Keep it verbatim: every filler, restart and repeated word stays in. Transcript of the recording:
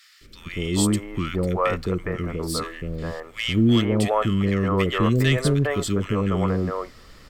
Okay, we should go to the solution. We want to know your opinion first, but we also want to know